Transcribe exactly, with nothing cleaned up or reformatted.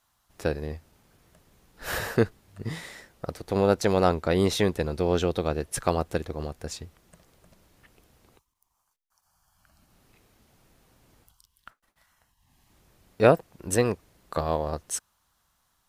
だよね。あと友達もなんか飲酒運転の同情とかで捕まったりとかもあったし。いや、前科はつ